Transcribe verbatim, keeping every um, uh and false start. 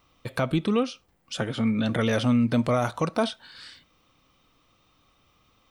capítulos, o sea que son en realidad son temporadas cortas.